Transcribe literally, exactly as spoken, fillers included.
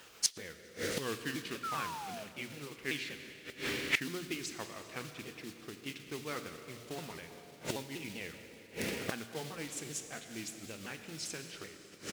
Spare for future time and a given location. Human beings have attempted to predict the weather informally for millennia, and formally since at least the nineteenth century.